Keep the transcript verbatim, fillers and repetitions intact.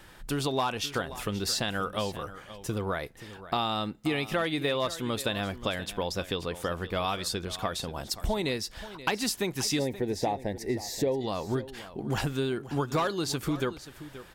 there's a lot of strength from the center over to the right. Um, you know, you could argue they lost their most dynamic player in Sproles. That feels like forever ago. Obviously, there's Carson Wentz. Point is, I just think the ceiling for this offense is so low, whether regardless of who they're